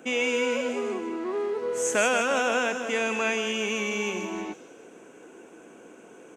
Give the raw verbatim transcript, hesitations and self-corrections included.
सत्यमयी